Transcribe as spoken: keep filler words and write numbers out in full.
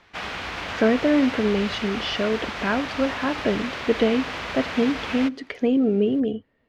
Further information showed about what happened the day that he came to claim Mimi.